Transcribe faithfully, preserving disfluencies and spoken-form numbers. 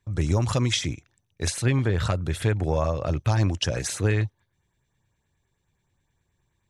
ביום חמישי, עשרים ואחד בפברואר אלפיים תשע עשרה,